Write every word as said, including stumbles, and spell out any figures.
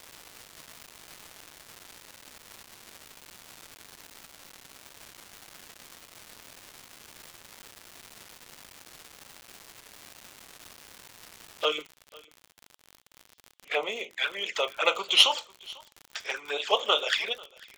طيب جميل جميل. طب انا كنت شفت ان الفترة الأخيرة